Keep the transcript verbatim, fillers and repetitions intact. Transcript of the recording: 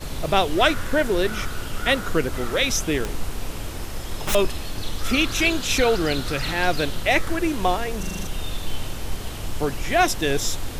about white privilege and critical race theory. Quote, teaching children to have an equity mind for justice